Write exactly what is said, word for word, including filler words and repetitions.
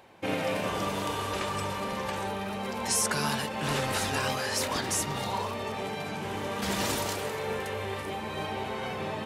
The scarlet bloom flowers once more.